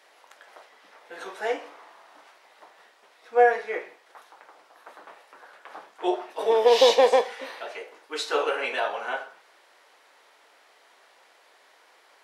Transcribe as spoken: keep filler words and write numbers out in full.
Wanna go play? Come on right here. Oh, oh, okay. We're still learning that one, huh?